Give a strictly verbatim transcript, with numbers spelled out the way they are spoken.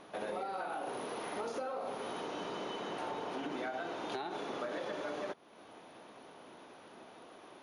Wah, Master. Hah?